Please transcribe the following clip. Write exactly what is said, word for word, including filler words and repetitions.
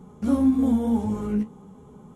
the morning.